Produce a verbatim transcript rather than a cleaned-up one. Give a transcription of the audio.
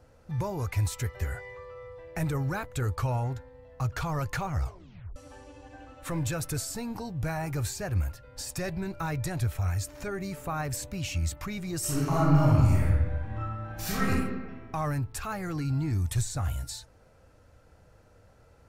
boa constrictor, and a raptor called a caracara. From just a single bag of sediment, Stedman identifies thirty-five species previously unknown here. Three are entirely new to science.